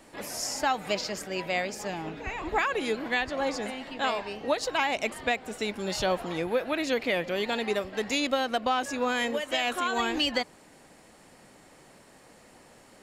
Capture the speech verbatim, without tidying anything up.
So viciously very soon. Okay, I'm proud of you. Congratulations. Thank you, now, baby. What should I expect to see from the show from you? What, what is your character? Are you going to be the, the diva, the bossy one, the what sassy one? Me the